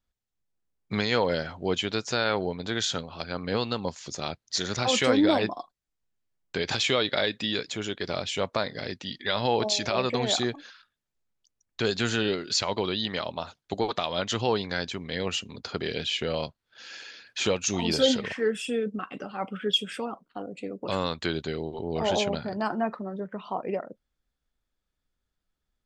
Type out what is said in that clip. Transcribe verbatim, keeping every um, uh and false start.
没有哎，我觉得在我们这个省好像没有那么复杂，只是它哦，需要一个 真的 I，吗？对，它需要一个 I D，就是给它需要办一个 I D，然后其他哦，的东西，这样。对，就是小狗的疫苗嘛。不过打完之后应该就没有什么特别需要需要注哦，意的所以你事了。是去买的，而不是去收养它的这个过程。嗯，对对对，我我是去哦，OK，买的。那那可能就是好一点儿的。